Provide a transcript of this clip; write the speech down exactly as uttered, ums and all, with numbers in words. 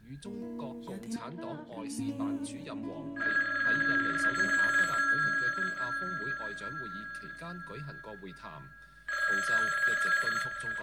與中國共產黨外事辦主任王毅喺印尼首都雅加達舉行嘅東亞峰會外長會議期間舉行過會談。澳洲一直敦促中國